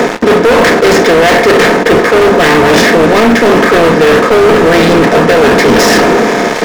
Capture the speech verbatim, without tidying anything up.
The book is directed to programmers who want to improve their code reading abilities.